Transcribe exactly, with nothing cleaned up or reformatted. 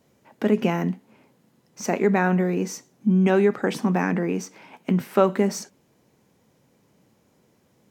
But again, set your boundaries, know your personal boundaries, and focus